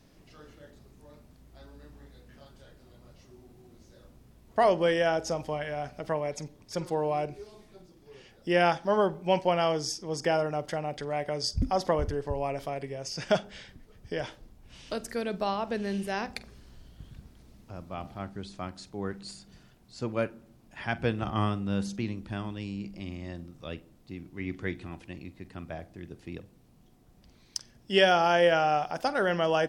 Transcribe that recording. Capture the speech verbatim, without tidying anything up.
church back to the front. I'm remembering a contact, and I'm not sure who, who was there. Probably, yeah, at some point, yeah. I probably had some, some four wide. Yeah, I remember one point I was, was gathering up, trying not to rack. I was I was probably three or four wide if I had to guess. Yeah. Let's go to Bob and then Zach. Uh, Bob Hawkers, Fox Sports. So what happened on the speeding penalty, and like, do, were you pretty confident you could come back through the field? Yeah, I uh, I thought I ran my lights